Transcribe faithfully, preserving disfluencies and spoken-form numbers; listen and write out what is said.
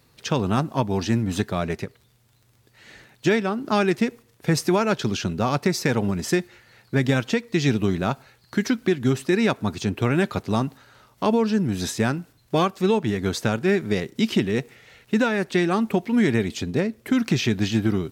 Çalınan aborjin müzik aleti. Ceylan aleti festival açılışında ateş seremonisi ve gerçek dijiriduyla küçük bir gösteri yapmak için törene katılan aborjin müzisyen Bart Willoughby'ye gösterdi ve ikili Hidayet Ceylan toplum üyeleri içinde Türk işi dijidiru